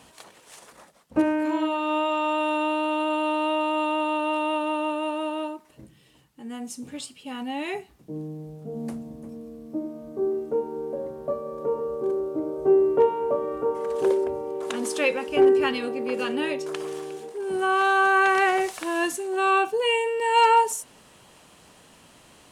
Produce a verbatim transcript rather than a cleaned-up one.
Cup. And then some pretty piano. And straight back in, the piano will give you that note. Life has loveliness.